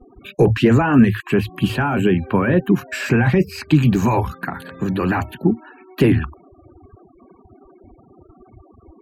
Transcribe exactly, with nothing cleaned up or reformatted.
w opiewanych przez pisarzy i poetów szlacheckich dworkach, w dodatku tylu.